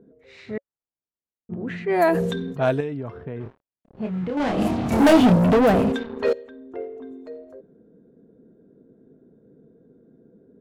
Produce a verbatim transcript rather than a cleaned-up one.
是不是 بله یا خیر เห็นด้วยไม่เห็นด้วย